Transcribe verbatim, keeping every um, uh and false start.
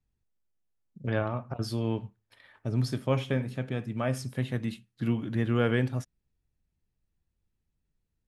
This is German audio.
Ja, also, also musst dir vorstellen, ich habe ja die meisten Fächer, die, ich, die, du, die du erwähnt hast,